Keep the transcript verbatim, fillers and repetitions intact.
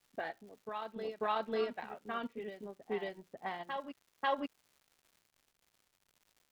but more broadly, more broadly about non-traditional students and how we how we